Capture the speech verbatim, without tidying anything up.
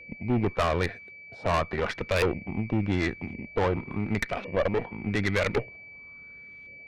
digitaalisaatiosta tai digi toi, mikä tahansa verbi, digiverbi.